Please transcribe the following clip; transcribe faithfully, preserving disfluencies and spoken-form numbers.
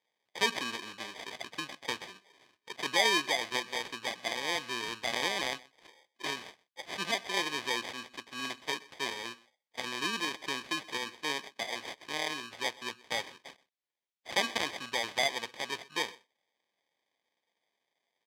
taking that would be a strategic taking. But today we've got a great message that Diana did. Diana is, she helps organizations to communicate clearly and leaders to increase their influence by a strong executive presence. Sometimes she does that with a published book.